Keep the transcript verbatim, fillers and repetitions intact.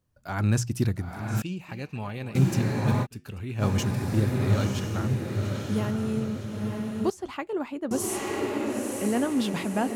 عن ناس كتيرة جدا. في حاجات معينة انت بتكرهيها ومش بتحبيها في الاي اي بشكل عام؟ يعني بص، الحاجة الوحيدة بس اللي انا مش بحبها